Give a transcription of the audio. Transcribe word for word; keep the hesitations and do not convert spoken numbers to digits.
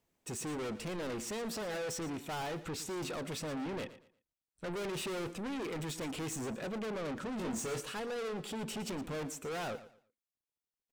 To see we're obtaining a Samsung I S eighty-five Prestige ultrasound unit. I'm going to show three interesting cases of epidermal inclusion cyst highlighting key teaching points throughout.